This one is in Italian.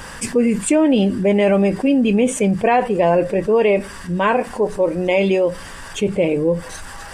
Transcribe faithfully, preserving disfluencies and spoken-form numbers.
Le disposizioni vennero quindi messe in pratica dal pretore Marco Cornelio Cetego.